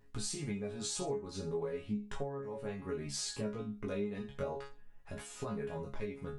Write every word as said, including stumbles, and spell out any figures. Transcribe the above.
Perceiving that his sword was in the way, he tore it off angrily, scabbard, blade, and belt, and flung it on the pavement.